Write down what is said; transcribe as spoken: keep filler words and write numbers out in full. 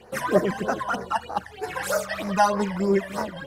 Ang daming guhit.